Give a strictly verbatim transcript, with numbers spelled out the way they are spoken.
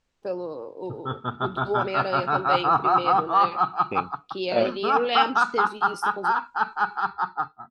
pelo o, o do Homem-Aranha também, o primeiro, né? Sim. Que ali eu lembro de ter visto.